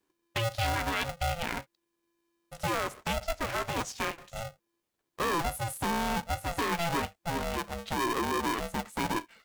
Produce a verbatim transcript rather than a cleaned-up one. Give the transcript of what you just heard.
Thank you for letting me here. Yes, thank you for helping us, James. Oh, this is so, this is already like, really looking to it. I love it. I'm so excited.